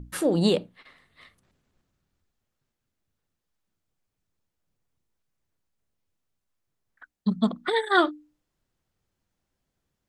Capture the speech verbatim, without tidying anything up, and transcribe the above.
副业。